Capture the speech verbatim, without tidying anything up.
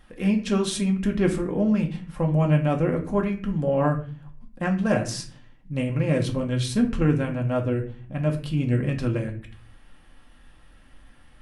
Angels seem to differ only from one another according to more and less, namely, as one is simpler than another and of keener intellect.